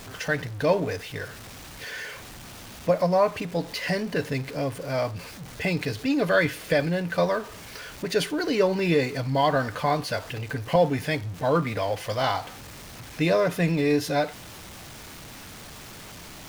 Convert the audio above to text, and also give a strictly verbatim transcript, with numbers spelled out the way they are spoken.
trying to go with here. But a lot of people tend to think of um, pink as being a very feminine color, which is really only a, a modern concept, and you can probably thank Barbie doll for that. The other thing is that